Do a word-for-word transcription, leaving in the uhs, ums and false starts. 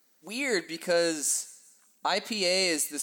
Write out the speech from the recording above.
weird because I P A is this